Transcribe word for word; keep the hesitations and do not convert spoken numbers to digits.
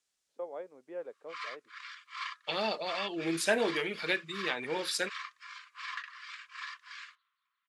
مستوى معين ويبيع الأكونت عادي. اه اه اه ومن ثانوي بيعملوا الحاجات دي، يعني هو في سنه